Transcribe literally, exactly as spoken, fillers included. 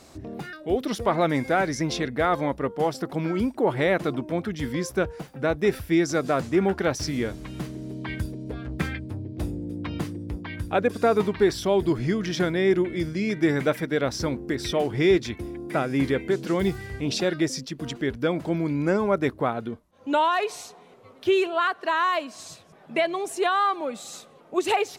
Outros parlamentares enxergavam a proposta como incorreta do ponto de vista da defesa da democracia. A deputada do PSOL do Rio de Janeiro e líder da Federação PSOL Rede, Talíria Petroni, enxerga esse tipo de perdão como não adequado. Nós que lá atrás denunciamos os resquícios